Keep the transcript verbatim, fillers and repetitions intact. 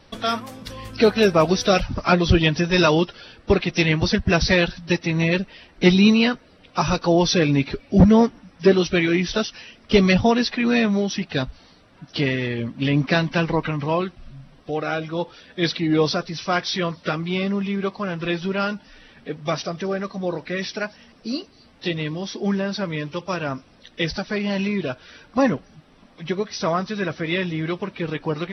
Creo que les va a gustar a los oyentes de la U D porque tenemos el placer de tener en línea a Jacobo Selnick, uno de los periodistas que mejor escribe de música, que le encanta el rock and roll. Por algo escribió Satisfaction, también un libro con Andrés Durán, eh, bastante bueno como rockestra, y tenemos un lanzamiento para esta Feria del Libro. Bueno, yo creo que estaba antes de la Feria del Libro porque recuerdo que